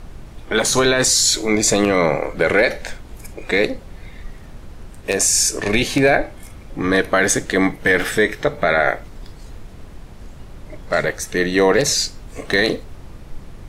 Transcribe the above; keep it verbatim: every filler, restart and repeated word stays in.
La suela es un diseño de red, ok. Es rígida, me parece que perfecta para, para exteriores, ok.